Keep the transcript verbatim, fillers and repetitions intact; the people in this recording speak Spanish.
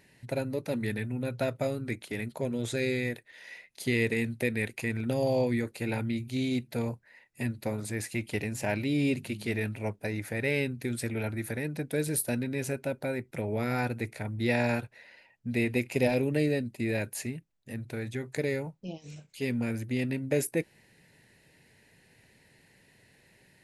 entrando también en una etapa donde quieren conocer, quieren tener que el novio, que el amiguito, entonces que quieren salir, que quieren ropa diferente, un celular diferente, entonces están en esa etapa de probar, de cambiar, de, de crear una identidad, ¿sí? Entonces yo creo Entiendo. que más bien en vez de